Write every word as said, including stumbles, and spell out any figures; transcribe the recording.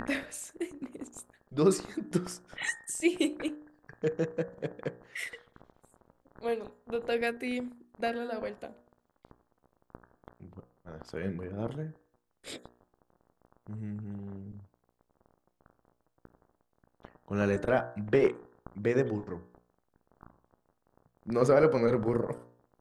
doscientos. Sí. Bueno, te toca a ti darle la vuelta. Bueno, está bien, voy a darle. Mm, Con la letra B. B de burro. No se vale poner burro.